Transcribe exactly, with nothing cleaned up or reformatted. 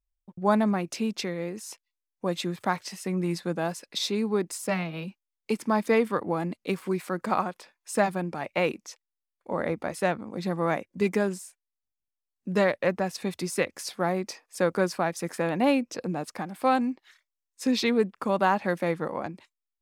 one of my teachers, when she was practicing these with us, she would say, it's my favorite one if we forgot seven by eight or eight by seven, whichever way, because there that's fifty-six, right? So it goes five, six, seven, eight, and that's kind of fun. So she would call that her favorite one.